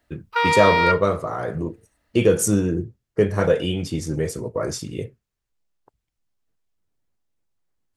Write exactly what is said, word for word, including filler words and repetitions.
比较没有办法，如一个字跟它的音其实没什么关系。